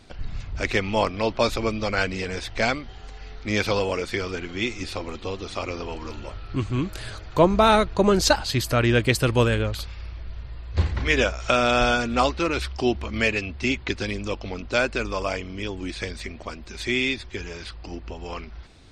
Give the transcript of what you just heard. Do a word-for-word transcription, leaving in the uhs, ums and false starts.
Aquest món no el pots abandonar ni en el camp ni a l'elaboració del vi i sobretot a l'hora de beure'l. Uh-huh. Com va començar la història d'aquestes bodegues? Mira, eh, nosaltres el cup més antic que tenim documentat és de l'any mil vuit-cents cinquanta-sis, que era el cup on